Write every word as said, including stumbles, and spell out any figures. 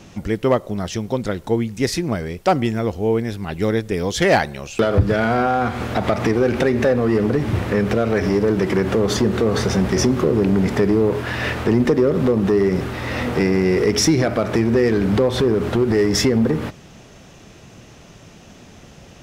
completo de vacunación contra el COVID diecinueve, también a los jóvenes mayores de doce años. Claro, ya a partir del treinta de noviembre entra a regir el decreto ciento sesenta y cinco del Ministerio del Interior, donde eh, exige a partir del doce de diciembre